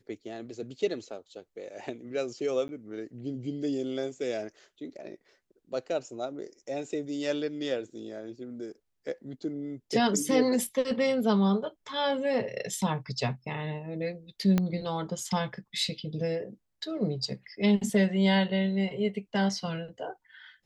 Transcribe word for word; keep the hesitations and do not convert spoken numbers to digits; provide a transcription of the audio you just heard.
peki? Yani mesela bir kere mi sarkacak be? Yani biraz şey olabilir mi? Böyle gün, günde yenilense yani. Çünkü hani bakarsın abi en sevdiğin yerlerini yersin yani. Şimdi e, bütün Canım, tek senin istediğin zaman da taze sarkacak yani öyle bütün gün orada sarkık bir şekilde durmayacak. En sevdiğin yerlerini yedikten sonra da